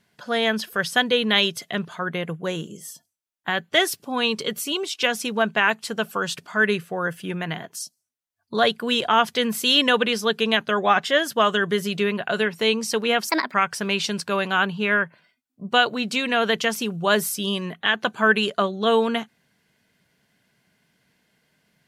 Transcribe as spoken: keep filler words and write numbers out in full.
plans for Sunday night and parted ways. At this point, it seems Jesse went back to the first party for a few minutes. Like we often see, nobody's looking at their watches while they're busy doing other things, so we have some approximations going on here. But we do know that Jesse was seen at the party alone.